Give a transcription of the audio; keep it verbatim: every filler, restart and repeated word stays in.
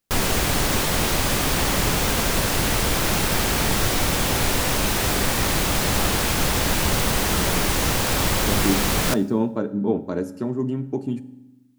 Ah, então, pare- bom, parece que é um joguinho um pouquinho